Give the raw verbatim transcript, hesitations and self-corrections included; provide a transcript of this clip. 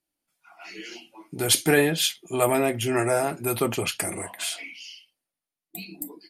Després la van exonerar de tots els càrrecs.